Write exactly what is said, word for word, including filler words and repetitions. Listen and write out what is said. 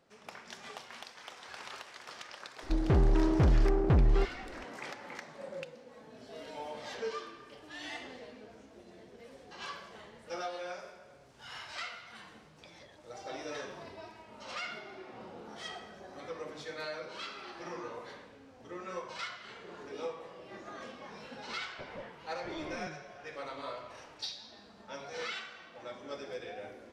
Dan ahora la salida de nuestro profesional Bruno. Bruno quedó árabe militar de Panamá, antes la curva de Pereira.